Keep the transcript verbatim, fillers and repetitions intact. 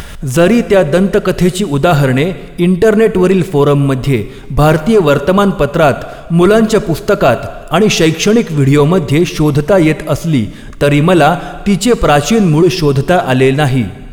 जरी त्या दंतकथेची उदाहरणे इंटरनेटवरील फोरममध्ये, भारतीय वर्तमानपत्रात, मुलांच्या पुस्तकात आणि शैक्षणिक व्हिडिओमध्ये शोधता येत असली तरी मला तिचे प्राचीन मूळ शोधता आले नाही.